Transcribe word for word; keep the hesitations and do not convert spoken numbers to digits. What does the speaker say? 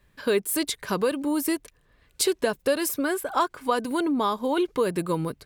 حٲدثٕچ خبر بوزتھ چھ دفترس منٛز اکھ وودوُن ماحول پٲدٕ گوٚمت۔